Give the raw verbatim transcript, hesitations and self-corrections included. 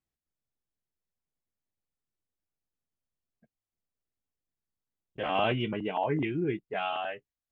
Trời ơi, gì mà giỏi dữ vậy trời.